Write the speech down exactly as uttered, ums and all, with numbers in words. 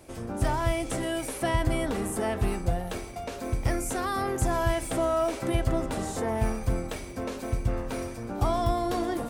Die to families everywhere, and some die for people to share. All